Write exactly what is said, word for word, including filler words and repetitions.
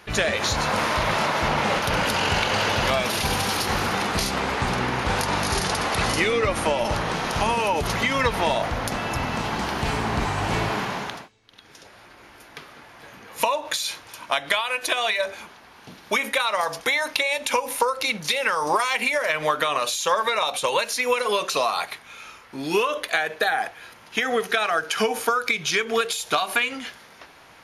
Taste. Good. Beautiful. Oh, beautiful. Folks, I gotta tell you, we've got our beer can tofurkey dinner right here, and we're gonna serve it up. So let's see what it looks like. Look at that. Here we've got our tofurkey giblet stuffing.